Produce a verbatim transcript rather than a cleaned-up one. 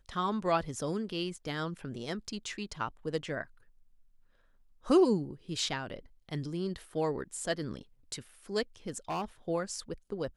Tom brought his own gaze down from the empty treetop with a jerk. "Hoo!" he shouted, and leaned forward suddenly to flick his off horse with the whip.